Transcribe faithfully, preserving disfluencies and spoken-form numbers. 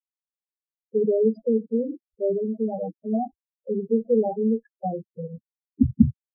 Zure usteekin koherentea batzea ez duzu lagunduko galtzen.